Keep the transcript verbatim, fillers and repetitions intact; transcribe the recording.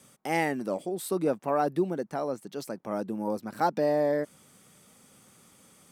And the whole sugya of Paraduma to tell us that just like Paraduma was mechaper,